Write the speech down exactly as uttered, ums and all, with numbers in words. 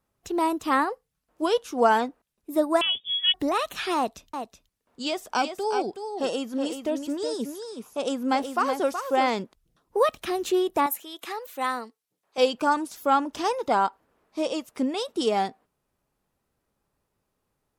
Tim and Tom? Which one? The one black hat. Yes, I, yes, do. I do. He is he Mister Is Smith. Smith. He is my he father's is my friend. What country does he come from? He comes from Canada. He is Canadian.